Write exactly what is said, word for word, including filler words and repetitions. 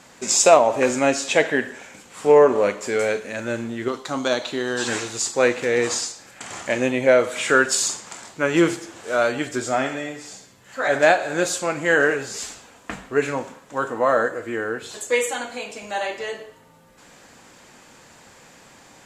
itself. It has a nice checkered floor look to it, and then you go come back here and there's a display case, and then you have shirts. Now you've uh, you've designed these, correct? And that and this one here is original work of art of yours. It's based on a painting that I did